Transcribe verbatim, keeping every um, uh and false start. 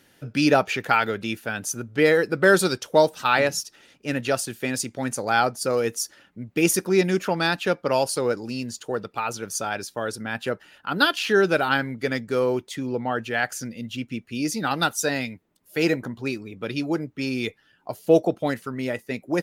beat up Chicago defense. The Bear, the Bears are the twelfth highest in adjusted fantasy points allowed. So it's basically a neutral matchup, but also it leans toward the positive side as far as a matchup. I'm not sure that I'm going to go to Lamar Jackson in G P Ps. You know, I'm not saying fade him completely, but he wouldn't be a focal point for me, I think, with